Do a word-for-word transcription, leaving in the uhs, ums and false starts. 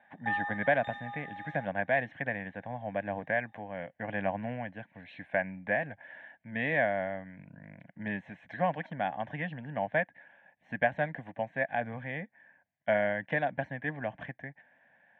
Mais je connais pas leur personnalité et du coup ça me viendrait pas à l'esprit d'aller les attendre en bas de leur hôtel pour, heu, hurler leur nom et dire que je suis fan d'elles. Mais, hem, mais c'est c'est toujours un truc qui m'a intrigué. Je me dis: «Mais en fait, ces personnes que vous pensez adorer, heu, quelle personnalité vous leur prêtez?»